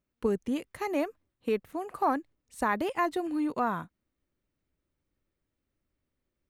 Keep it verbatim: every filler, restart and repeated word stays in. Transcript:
ᱯᱟᱹᱛᱭᱟᱹᱜ ᱠᱷᱟᱱᱮᱢ ᱦᱮᱰᱯᱷᱳᱱ ᱠᱷᱚᱱ ᱥᱟᱰᱮ ᱟᱸᱡᱚᱢ ᱦᱩᱭᱩᱜᱼᱟ ᱾